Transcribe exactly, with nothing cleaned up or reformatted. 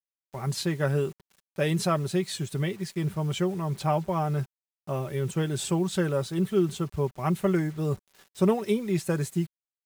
brandsikkerhed. Der indsamles ikke systematiske informationer om tagbrande og eventuelle solcellers indflydelse på brandforløbet, så nogen egentlig statistik